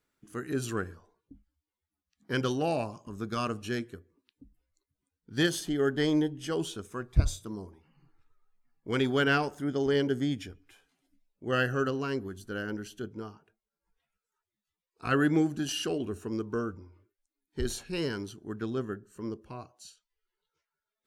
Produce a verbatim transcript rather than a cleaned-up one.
for Israel, and a law of the God of Jacob. This he ordained Joseph for a testimony when he went out through the land of Egypt, where I heard a language that I understood not. I removed his shoulder from the burden. His hands were delivered from the pots.